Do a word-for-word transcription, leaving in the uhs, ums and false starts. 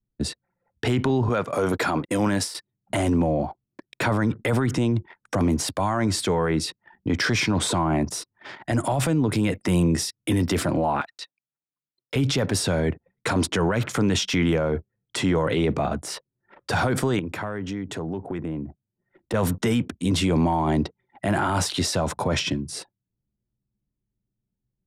people who have overcome illness, and more, covering everything from inspiring stories, nutritional science, and often looking at things in a different light. Each episode comes direct from the studio to your earbuds to hopefully encourage you to look within, delve deep into your mind, and ask yourself questions.